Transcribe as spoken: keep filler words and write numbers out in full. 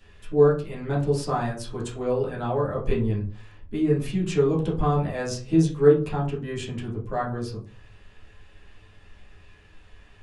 work in mental science, which will, in our opinion, be in future looked upon as his great contribution to the progress of